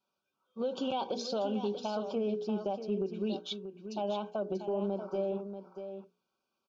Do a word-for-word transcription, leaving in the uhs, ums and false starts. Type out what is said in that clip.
Looking at the sun, he calculated that he would reach Tarafa before midday.